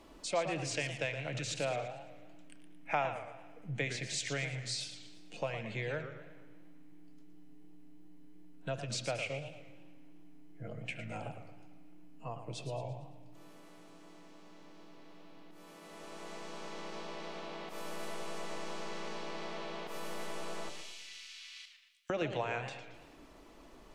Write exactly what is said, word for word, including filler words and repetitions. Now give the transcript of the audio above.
So I did the same thing. I just uh, have basic strings playing here. Nothing special. Here, let me turn that off as well. Really bland.